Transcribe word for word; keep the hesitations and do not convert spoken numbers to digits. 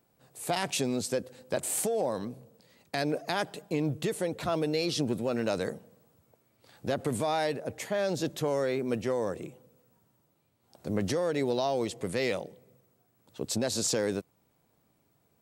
factions that, that form and act in different combinations with one another that provide a transitory majority. The majority will always prevail, so it's necessary that